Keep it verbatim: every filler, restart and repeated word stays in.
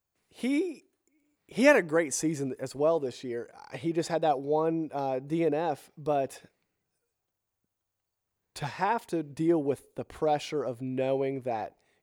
he he had a great season as well this year. He just had that one uh, D N F, but to have to deal with the pressure of knowing that